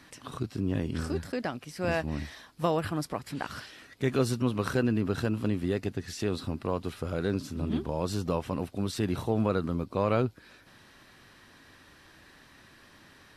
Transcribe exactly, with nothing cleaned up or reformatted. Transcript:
Goed, en jy? Goed, goed, dankie. So, waaroor gaan ons praat vandag? Kyk, as dit ons begin in die begin van die week, het ek gesê, ons gaan praat oor verhoudings, en dan mm-hmm. die basis daarvan, of kom ons sê, die gom wat dit by mekaar hou.